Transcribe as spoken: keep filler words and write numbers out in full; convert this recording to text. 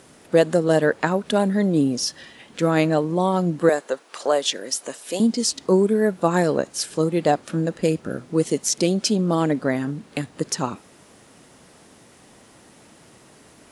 read the letter out on her knees, drawing a long breath of pleasure as the faintest odor of violets floated up from the paper with its dainty monogram at the top.